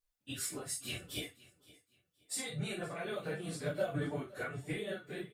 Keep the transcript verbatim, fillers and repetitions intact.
и сластинки. Все дни напролет они изготавливают конфеты,